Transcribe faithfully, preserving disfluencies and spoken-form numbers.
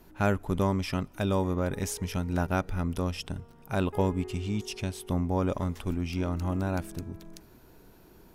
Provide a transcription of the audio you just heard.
هر کدامشان علاوه بر اسمشان لقب هم داشتند، القابی که هیچ کس دنبال آنتولوژی آنها نرفته بود.